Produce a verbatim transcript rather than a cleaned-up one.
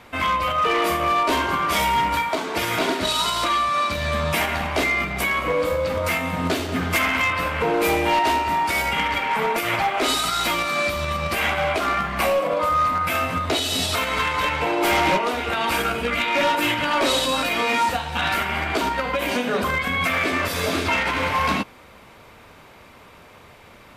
Syndrome.